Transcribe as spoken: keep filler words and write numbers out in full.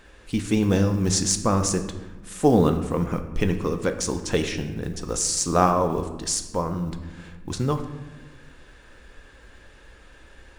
Key female Missus Sparsit, fallen from her pinnacle of exaltation into the slough of despond, was not